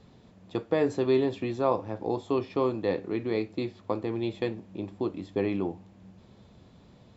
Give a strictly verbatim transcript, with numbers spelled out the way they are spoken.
Japan's surveillance result have also shown that radioactive contamination in food is very low